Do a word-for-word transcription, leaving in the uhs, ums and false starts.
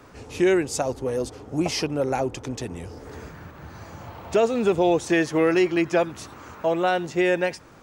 Here in South Wales, we shouldn't allow to continue. Dozens of horses were illegally dumped on land here next